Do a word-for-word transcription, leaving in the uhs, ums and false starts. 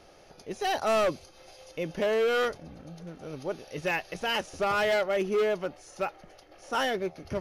Is that uh Imperator? What is that? Is that Sire right here? But Sire could